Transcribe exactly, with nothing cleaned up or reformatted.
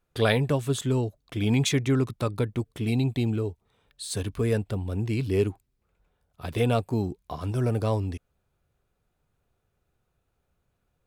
Client ఆఫీసులో cleaning షెడ్యూల్కు తగ్గట్టు cleaning టీంలో సరిపోయేంత మంది లేరు, అదే నాకు ఆందోళనగా ఉంది.